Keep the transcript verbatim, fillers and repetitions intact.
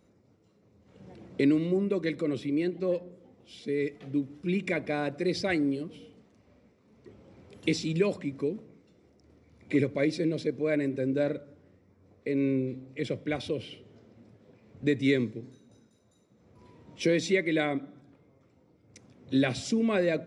En un mundo que el conocimiento se duplica cada tres años, es ilógico que los países no se puedan entender en esos plazos de tiempo. Yo decía que la, la suma de